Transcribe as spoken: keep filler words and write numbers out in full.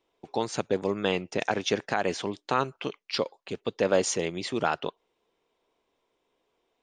consapevolmente a ricercare soltanto ciò che poteva essere misurato